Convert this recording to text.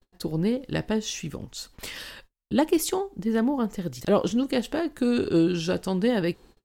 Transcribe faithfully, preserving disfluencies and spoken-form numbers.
tourner la page suivante. La question des amours interdits. Alors, je ne vous cache pas que euh, j'attendais avec